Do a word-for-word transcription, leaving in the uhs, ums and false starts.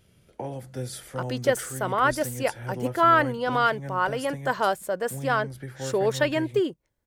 अपि च समाजस्य अधिकान् नियमान् पालयन्तः सदस्यान् शोषयन्ति।